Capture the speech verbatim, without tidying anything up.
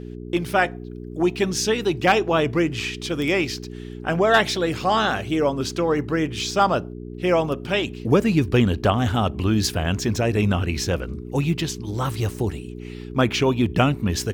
In fact, we can see the Gateway Bridge to the east, and we're actually higher here on the Story Bridge summit, here on the peak. Whether you've been a die-hard Blues fan since eighteen ninety-seven, or you just love your footy, make sure you don't miss the